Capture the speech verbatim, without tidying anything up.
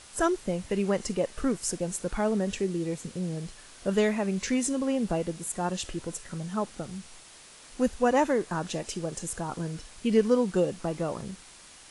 Some think that he went to get proofs against the parliamentary leaders in England of their having treasonably invited the Scottish people to come and help them. With whatever object he went to Scotland, he did little good by going.